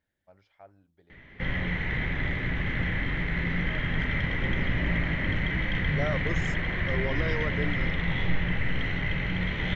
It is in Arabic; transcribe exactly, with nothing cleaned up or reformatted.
ملوش حل بالامتياز. لا بص، والله هو ده اللي